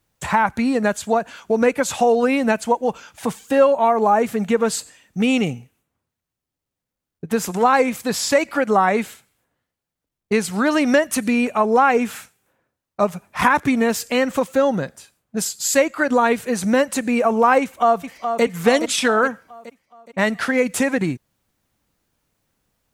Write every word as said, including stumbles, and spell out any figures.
happy, and that's what will make us holy, and that's what will fulfill our life and give us meaning. That this life, this sacred life, is really meant to be a life of happiness and fulfillment. This sacred life is meant to be a life of adventure and creativity.